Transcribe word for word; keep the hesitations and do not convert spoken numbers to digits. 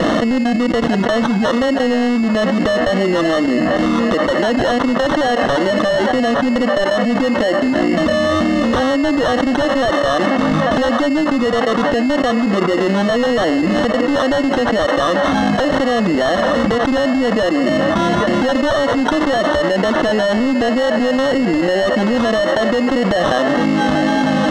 Ini dibutuhkan tentang zaman yang bina-bina tahun yang lalu. Tepatnya di Afrika Selatan yang kala itu masih merupakan bagian tadi. Tak hanya di Afrika Selatan, pelajarnya juga dapat ditemukan di berbagai wilayah lain seperti Amerika Selatan, Australia, dan Selandia Baru. Warga Afrika Selatan dan bangsa lain bahwa dunia ini meyakini harapan dan perubahan.